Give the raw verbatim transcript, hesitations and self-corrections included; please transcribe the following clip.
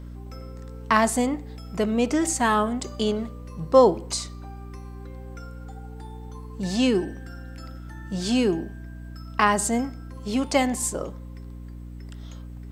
as in the middle sound in boat. U, U, as in utensil.